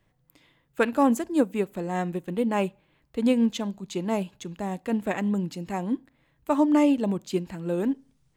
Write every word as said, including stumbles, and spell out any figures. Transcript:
Vẫn còn rất nhiều việc phải làm về vấn đề này, thế nhưng trong cuộc chiến này chúng ta cần phải ăn mừng chiến thắng. Và hôm nay là một chiến thắng lớn.